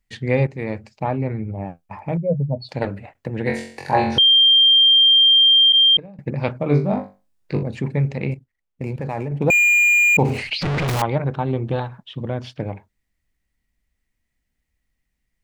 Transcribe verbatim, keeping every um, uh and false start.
مش جاي ت- تتعلم حاجة تبقى تشتغل بيها، انت مش جاي تتعلم كده في الآخر خالص بقى تبقى تشوف انت ايه اللي انت اتعلمته ده في فترة معينة تتعلم بيها شغلانة تشتغلها.